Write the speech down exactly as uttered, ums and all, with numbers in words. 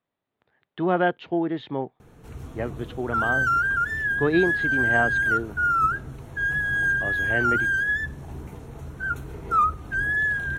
Du har været tro i det små. Jeg vil betro dig meget. Gå ind til din herres glæde. Også han med dit